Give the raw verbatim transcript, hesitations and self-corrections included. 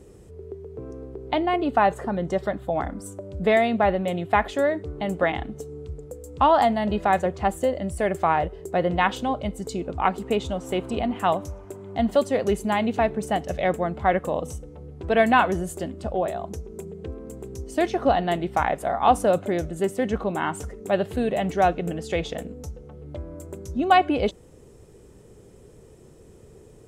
N ninety-fives come in different forms, varying by the manufacturer and brand. All N ninety-fives are tested and certified by the National Institute of Occupational Safety and Health and filter at least ninety-five percent of airborne particles, but are not resistant to oil. Surgical N ninety-fives are also approved as a surgical mask by the Food and Drug Administration. You might be issued